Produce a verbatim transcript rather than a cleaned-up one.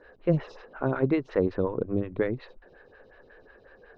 Yes, I, I did say so, admitted Grace.